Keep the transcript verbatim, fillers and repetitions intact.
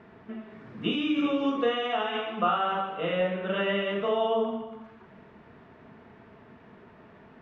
Dirute hainbat enredo